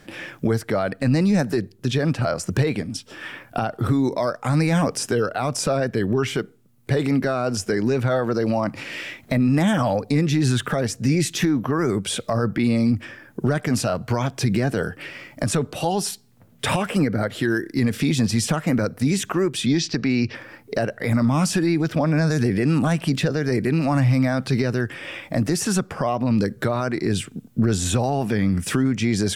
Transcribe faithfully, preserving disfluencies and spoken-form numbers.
with God. And then you have the, the Gentiles, the pagans, uh, who are on the outs. They're outside. They worship pagan gods. They live however they want. And now in Jesus Christ, these two groups are being reconciled, brought together. And so Paul's talking about here in Ephesians, he's talking about these groups used to be at animosity with one another. They didn't like each other. They didn't want to hang out together. And this is a problem that God is resolving through Jesus